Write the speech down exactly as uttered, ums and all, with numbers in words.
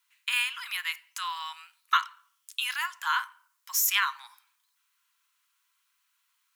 E lui mi ha detto: ma in realtà possiamo.